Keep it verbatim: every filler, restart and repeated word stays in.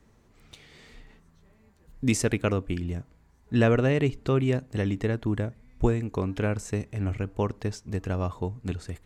Dice Ricardo Piglia: la verdadera historia de la literatura puede encontrarse en los reportes de trabajo de los escritores.